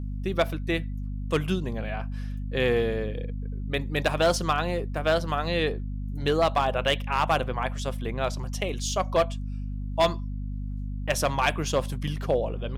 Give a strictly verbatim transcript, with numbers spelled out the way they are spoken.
Det er i hvert fald det, forlydningerne er. Øh, men, men der har været så mange, der har været så mange medarbejdere, der ikke arbejder ved Microsoft længere, som har talt så godt om altså Microsoft vilkår, eller hvad man